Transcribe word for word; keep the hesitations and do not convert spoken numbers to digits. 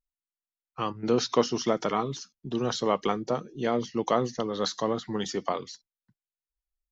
A ambdós cossos laterals, d'una sola planta, hi ha els locals de les escoles municipals.